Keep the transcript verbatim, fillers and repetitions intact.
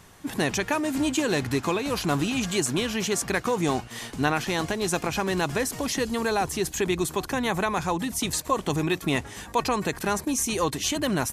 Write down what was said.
Czekamy w niedzielę, gdy kolejorz na wyjeździe zmierzy się z Krakowią. Na naszej antenie zapraszamy na bezpośrednią relację z przebiegu spotkania w ramach audycji w sportowym rytmie. Początek transmisji od siedemnastej.